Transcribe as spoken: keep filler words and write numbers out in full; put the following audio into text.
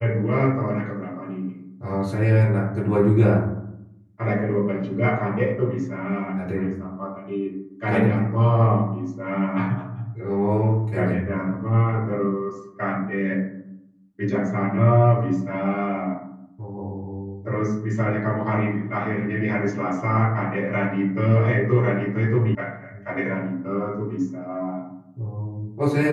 Kedua atau anak keberapa nih? Eh, saya anak kedua juga. Anak kedua kan juga, kadek tuh bisa. Kadek Kadek. siapa tadi? Kadek Kadek. Darto bisa. Oke. Kadek Dharma, terus kadek Wijaksana bisa. Oh. Terus misalnya kamu hari lahirnya di hari Selasa, kadek Radite, eh itu Radite itu bisa. Kadek Radite itu bisa. Oh, oh saya